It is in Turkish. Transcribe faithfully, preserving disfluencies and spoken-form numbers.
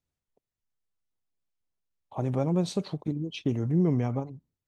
Hani bana mesela çok ilginç geliyor. Bilmiyorum ya, ben